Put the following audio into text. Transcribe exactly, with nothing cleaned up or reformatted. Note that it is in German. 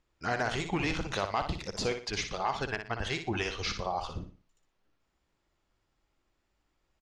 In einer regulären Grammatik erzeugte Sprache nennt man reguläre Sprache.